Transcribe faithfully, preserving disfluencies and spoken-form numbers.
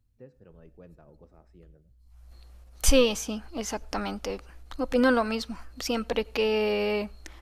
pero me doy cuenta o cosas así, ¿entendés? Sí, sí, exactamente. Opino lo mismo. Siempre que